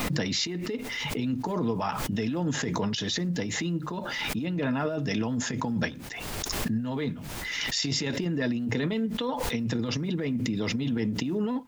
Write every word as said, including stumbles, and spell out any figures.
y siete, en Córdoba del once coma sesenta y cinco y en Granada del once coma veinte. Noveno, si se atiende al incremento, entre dos mil veinte y dos mil veintiuno